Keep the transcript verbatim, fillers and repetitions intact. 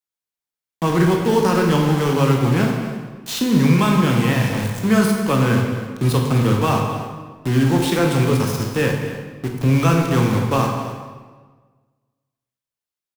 어, 그리고 또 다른 연구 결과를 보면 십육만 명의 수면 습관을 분석한 결과 일곱 시간 정도 잤을 때 공간 기억력과